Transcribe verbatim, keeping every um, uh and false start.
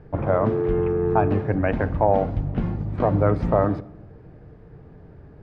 and you can make a call from those phones.